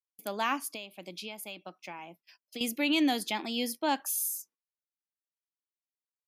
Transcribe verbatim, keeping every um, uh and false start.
the last day for the G S A book drive. Please bring in those gently used books.